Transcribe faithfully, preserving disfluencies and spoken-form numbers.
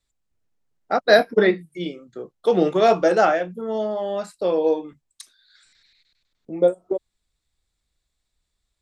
Vabbè, pure il vinto. Comunque, vabbè, dai, abbiamo sto un bel